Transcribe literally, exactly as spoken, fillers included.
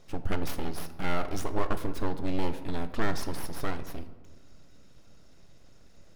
premises uh, is that we're often told we live in a classless society.